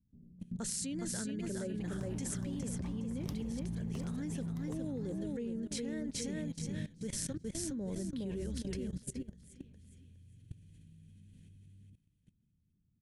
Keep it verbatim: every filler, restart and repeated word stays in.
As soon as Annemieke Leeuwenhoek disappeared, he noticed that the eyes of all in the room turned to him with something more than curiosity.